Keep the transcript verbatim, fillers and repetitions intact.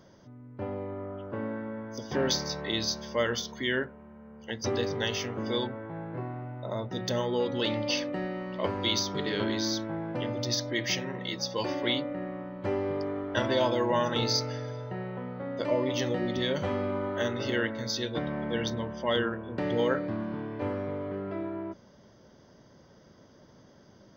The first is Fire Square. It's a detonation film. Uh, the download link of this video is in the description. It's for free. And the other one is the original video, and here you can see that there is no fire in the door.